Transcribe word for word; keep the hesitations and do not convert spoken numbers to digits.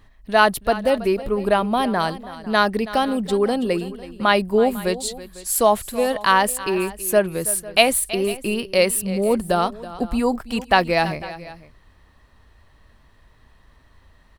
ਰਾਜ ਪੱਧਰ ਦੇ ਪ੍ਰੋਗਰਾਮਾਂ ਨਾਲ ਨਾਗਰਿਕਾਂ ਨੂੰ ਜੋੜਨ ਲਈ ਮਾਈਗੋਵ ਵਿੱਚ software as a service S A A S mode ਦਾ ਉਪਯੋਗ ਕੀਤਾ ਗਿਆ ਹੈ।